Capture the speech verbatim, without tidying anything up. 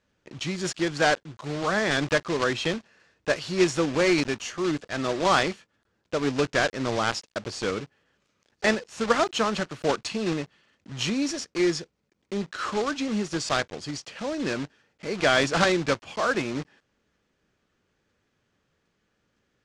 Jesus gives that grand declaration that he is the way, the truth, and the life that we looked at in the last episode. And throughout John chapter fourteen, Jesus is encouraging his disciples. He's telling them, hey guys, I am departing